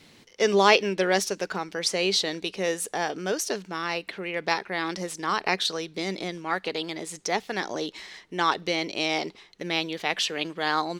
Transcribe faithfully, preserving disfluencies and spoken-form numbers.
enlighten the rest of the conversation because uh, most of my career background has not actually been in marketing and has definitely not been in the manufacturing realm.